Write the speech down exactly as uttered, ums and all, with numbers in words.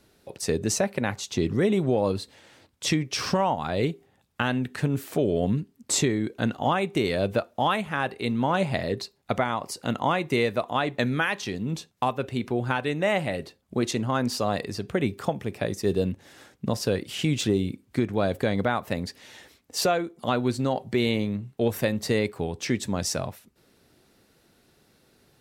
The second attitude really was to try and conform to an idea that I had in my head about an idea that I imagined other people had in their head, which in hindsight is a pretty complicated and not a hugely good way of going about things. So I was not being authentic or true to myself.